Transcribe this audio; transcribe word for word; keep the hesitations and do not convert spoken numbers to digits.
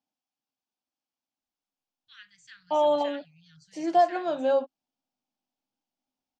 哦，其实他根本没有